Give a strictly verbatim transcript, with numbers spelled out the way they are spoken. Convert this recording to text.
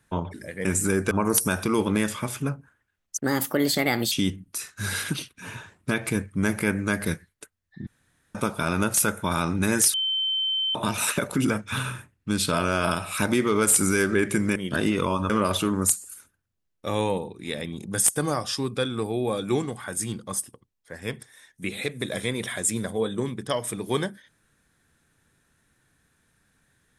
اه. الأغاني دي. ازاي ده؟ مرة سمعت له أغنية في حفلة، اسمها في كل شارع مش. شيت. نكد نكد نكد، حطك على نفسك وعلى الناس وعلى الحياة كلها، مش على حبيبة بس زي بقية الناس. جميلة. حقيقي اه، أنا تامر عاشور مثلا. اه يعني بس تامر عاشور ده اللي هو لونه حزين اصلا، فاهم؟ بيحب الاغاني الحزينه، هو اللون بتاعه في الغنى.